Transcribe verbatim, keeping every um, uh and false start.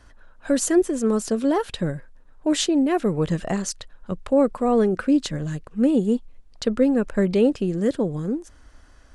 Her senses must have left her, or she never would have asked a poor crawling creature like me to bring up her dainty little ones.